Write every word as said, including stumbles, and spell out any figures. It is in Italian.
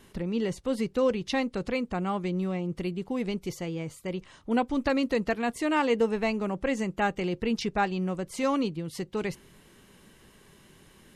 tremila espositori, centotrentanove new entry, di cui ventisei esteri. Un appuntamento internazionale dove vengono presentate le principali innovazioni di un settore